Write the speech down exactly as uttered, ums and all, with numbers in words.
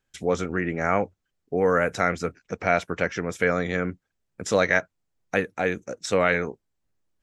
wasn't reading out, or at times the, the pass protection was failing him. And so like I, I, I so I